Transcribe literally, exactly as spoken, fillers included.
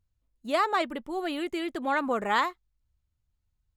ஏம்மா இப்படி பூவ இழுத்து இழுத்து மொழம் போடுற?